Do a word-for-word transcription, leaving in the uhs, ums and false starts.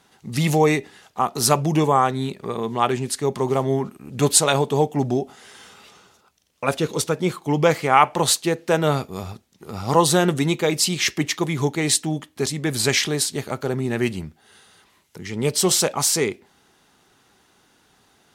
vývoj a zabudování mládežnického programu do celého toho klubu. Ale v těch ostatních klubech já prostě ten hrozen vynikajících špičkových hokejistů, kteří by vzešli z těch akademií, nevidím. Takže něco se asi